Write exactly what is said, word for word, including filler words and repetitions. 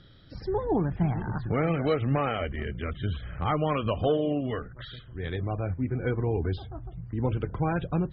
Small affair. Well, it wasn't my idea, Duchess. I wanted the whole works. Really, Mother? We've been over all this. We wanted a quiet, unobtrusive